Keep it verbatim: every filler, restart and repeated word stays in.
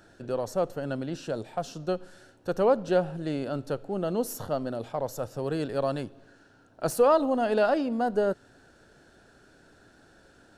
الدراسات فإن ميليشيا الحشد تتوجه لأن تكون نسخة من الحرس الثوري الإيراني. السؤال هنا إلى أي مدى